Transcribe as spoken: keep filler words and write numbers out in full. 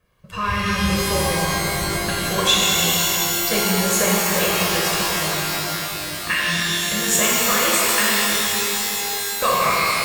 Pioneer before, unfortunately, taking the same fate as this problem, and in the same place, and got